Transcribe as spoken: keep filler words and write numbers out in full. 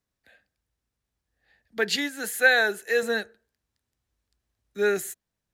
But Jesus says, isn't this